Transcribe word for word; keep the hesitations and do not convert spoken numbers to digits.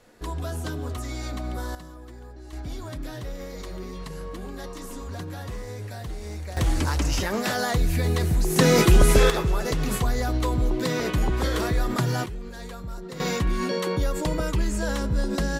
Kupasa mutima iwe kale unatisula kale kale kale atishangala ifyene fuse kamwale kifwa yako mupebu hayo malavu na yo my baby yavuma griza bebe